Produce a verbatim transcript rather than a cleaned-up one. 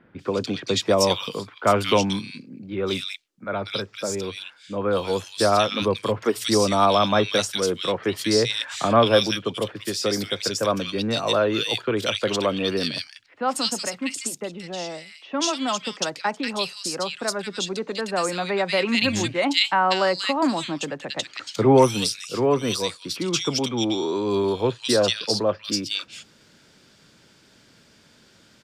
týchto letných špeciáloch v každom dieli rád predstavil nového hostia, nového profesionála, majstra svojej profesie a naozaj budú to profesie, s ktorými sa stretávame denne, ale aj o ktorých až tak veľa nevieme. Chcela som sa presne spýtať, že čo môžeme očakávať, akých hostí? Rozpráva, že to bude teda zaujímavé, ja verím, že bude, ale koho môžeme teda čakať? Rôznych, rôznych hostí. Či už to budú uh, hostia z oblasti